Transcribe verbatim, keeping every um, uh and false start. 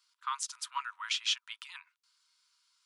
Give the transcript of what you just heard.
Constance wondered where she should begin.